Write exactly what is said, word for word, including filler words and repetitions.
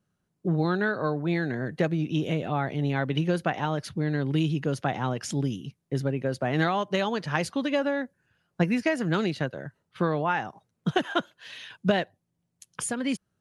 Werner or Weirner, W E A R N E R, but he goes by Alex Weirner Lee. He goes by Alex Lee is what he goes by. And they're all, they all went to high school together. Like these guys have known each other for a while, but some of these